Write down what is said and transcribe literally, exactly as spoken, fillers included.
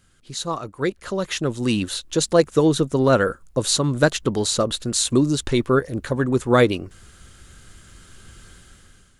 He saw a great collection of leaves, just like those of the letter, of some vegetable substance smooth as paper and covered with writing.